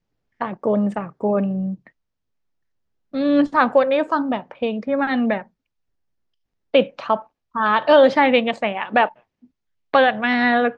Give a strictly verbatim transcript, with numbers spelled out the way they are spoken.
สากลสากลอืมสากลนี่ฟังแบบเพลงที่มันแบบติดท็อปชาร์ตเออใช่เพลงกระแสอะแบบเปิดมาแล้ว